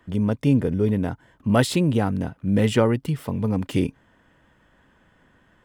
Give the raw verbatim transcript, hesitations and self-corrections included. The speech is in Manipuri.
ꯒꯤ ꯃꯇꯦꯡꯒ ꯂꯣꯏꯅꯅ ꯃꯁꯤꯡ ꯌꯥꯝꯅ ꯃꯦꯖꯣꯔꯤꯇꯤ ꯐꯪꯕ ꯉꯝꯈꯤ꯫